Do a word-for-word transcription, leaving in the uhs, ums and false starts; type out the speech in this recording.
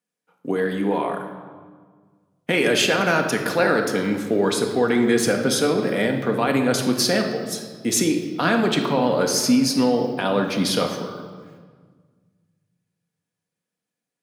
where you are. Hey, a shout out to Claritin for supporting this episode and providing us with samples. You see, I'm what you call a seasonal allergy sufferer.